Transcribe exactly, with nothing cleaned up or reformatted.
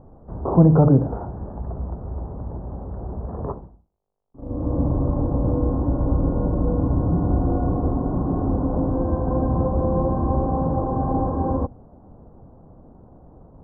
ここに隠れたな。